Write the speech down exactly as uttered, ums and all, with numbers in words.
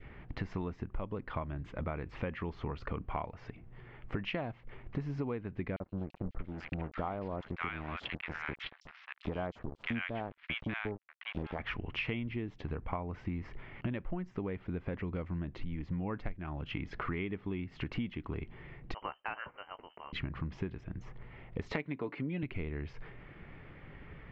to solicit public comments about its federal source code policy. For Jeff, this is a way that the government can produce more dialogic interactions with citizens, get actual feedback from people, make actual changes to their policies, and it points the way for the federal government to use more technologies creatively, strategically, to engagement from citizens. As technical communicators,